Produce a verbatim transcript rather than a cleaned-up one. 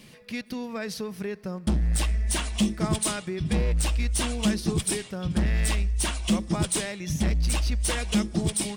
que tu vai sofrer também. Calma, bebê, que tu vai sofrer também. Tropa do L sete te pega como